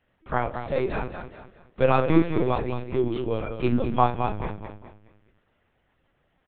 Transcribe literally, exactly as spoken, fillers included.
proud to say that. But I do feel like these deals were in the pipeline.